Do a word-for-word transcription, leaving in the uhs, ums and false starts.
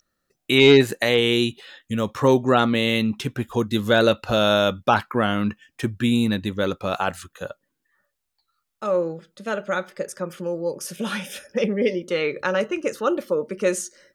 is a, you know, programming, typical developer background to being a developer advocate? Oh, developer advocates come from all walks of life. They really do. And I think it's wonderful because